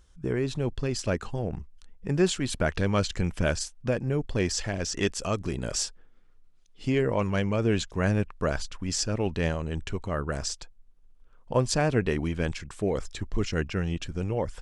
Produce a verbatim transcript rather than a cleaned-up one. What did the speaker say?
There is no place like home. In this respect, I must confess that no place has its ugliness. Here on my mother's granite breast we settled down and took our rest. On Saturday we ventured forth to push our journey to the north.